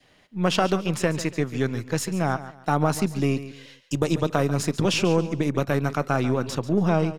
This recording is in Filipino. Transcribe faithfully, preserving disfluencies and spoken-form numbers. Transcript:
Masyadong insensitive yun eh. Kasi nga, tama si Blake, iba-iba tayo ng sitwasyon, iba-iba tayo ng katayuan sa buhay.